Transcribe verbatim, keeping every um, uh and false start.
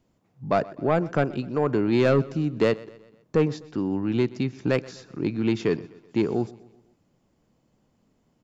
But one can't ignore the reality that thanks to relative lax regulation, they also